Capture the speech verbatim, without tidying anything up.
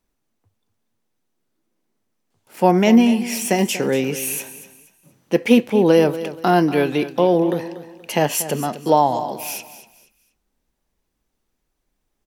For many centuries, the people lived under the Old Testament laws.